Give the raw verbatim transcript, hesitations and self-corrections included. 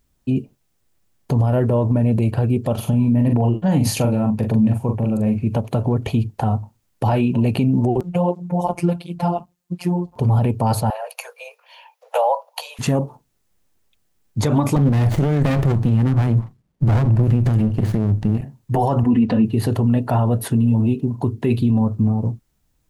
कि तुम्हारा डॉग मैंने देखा कि परसों ही मैंने बोला ना इंस्टाग्राम पे तुमने फोटो लगाई थी, तब तक वो ठीक था भाई, लेकिन वो डॉग बहुत लकी था जो तुम्हारे पास आया, क्योंकि डॉग की जब जब मतलब नेचुरल डेथ होती है ना भाई, बहुत बुरी तरीके से होती है, बहुत बुरी तरीके से। तुमने कहावत सुनी होगी कि कुत्ते की मौत मारो,